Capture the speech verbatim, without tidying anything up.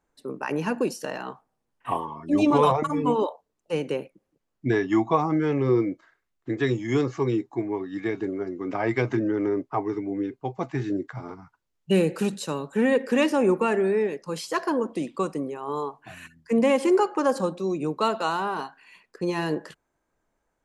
좀 많이 하고 있어요. 아, 님은 요가 어떤 하면, 거, 네네. 네, 요가 하면은 굉장히 유연성이 있고 뭐 이래야 되는 거 아니고, 나이가 들면은 아무래도 몸이 뻣뻣해지니까. 네, 그렇죠. 그래, 그래서 요가를 더 시작한 것도 있거든요. 어, 근데 생각보다 저도 요가가 그냥